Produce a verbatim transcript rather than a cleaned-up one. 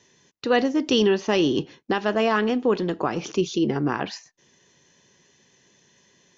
Dywedodd y dyn wrtha i na fyddai angen bod yn y gwaith dydd Llun a Mawrth.